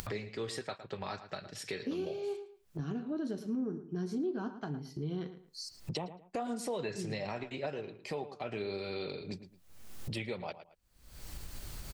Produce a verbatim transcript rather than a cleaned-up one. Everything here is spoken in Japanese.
勉強してたこともあったんですけれども、えー、なるほど。じゃあもう馴染みがあったんですね。若干そうですね、うん、ありある教ある授業もあ